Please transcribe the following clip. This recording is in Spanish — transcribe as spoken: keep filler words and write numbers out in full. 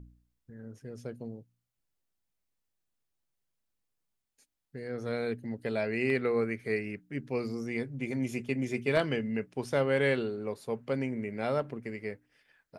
Eh, Sí, o sea, como, sí, o sea, como que la vi, y luego dije, y, y pues dije, dije, ni siquiera, ni siquiera me, me puse a ver el, los openings ni nada, porque dije,